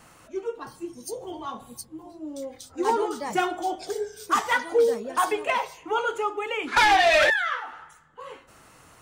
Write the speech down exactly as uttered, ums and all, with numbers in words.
You do Pacific. Who come out? No. You want to Janko? Adaku. Abike. You want to tell Gwele? Hey!